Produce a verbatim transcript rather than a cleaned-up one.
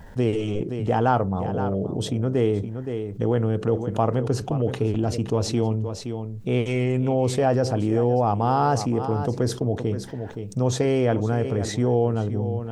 de, de, de alarma, de alarma o, o signos de, de, de, bueno, de preocuparme, pues como que la situación eh, no se haya salido a más y de pronto pues como que, no sé, alguna depresión, algún